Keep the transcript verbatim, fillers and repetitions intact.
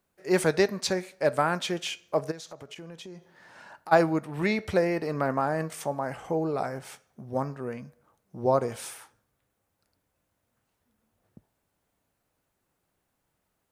If I didn't take advantage of this opportunity, I would replay it in my mind for my whole life, wondering, what if?